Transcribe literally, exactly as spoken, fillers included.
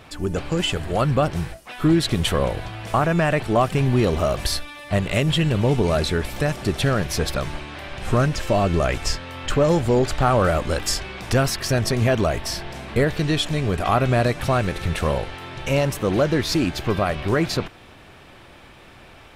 with the push of one button, cruise control, automatic locking wheel hubs, an engine immobilizer theft deterrent system, front fog lights, twelve volt power outlets, dusk sensing headlights, air conditioning with automatic climate control, and the leather seats provide great support.